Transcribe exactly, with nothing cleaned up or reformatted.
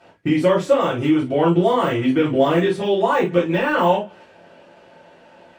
He's our son. He was born blind. He's been blind his whole life. But now,